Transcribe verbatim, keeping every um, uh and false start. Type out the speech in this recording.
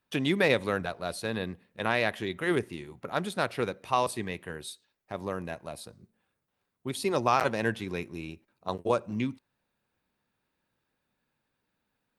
And you may have learned that lesson, and, and I actually agree with you, but I'm just not sure that policymakers have learned that lesson. We've seen a lot of energy lately on what new